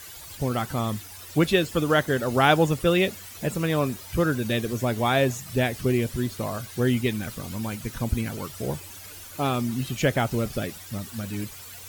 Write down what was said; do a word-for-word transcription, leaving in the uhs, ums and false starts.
porn dot com, which is, for the record, a Rivals affiliate. I had somebody on Twitter today that was like, why is Jack Twitty a three-star? Where are you getting that from? I'm like, the company I work for. Um, you should check out the website, my, my dude.